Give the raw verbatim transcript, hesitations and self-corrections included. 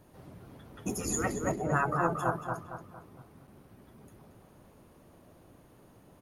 It is written in our contract.